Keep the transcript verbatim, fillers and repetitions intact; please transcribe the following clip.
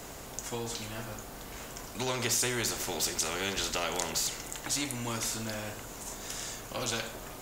Fools me never. The longest series of four scenes, I've only just died once. It's even worse than, uh, what was it?